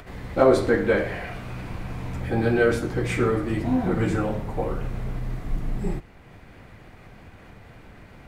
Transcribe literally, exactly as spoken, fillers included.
That was a big day. And then there's the picture of the original cord.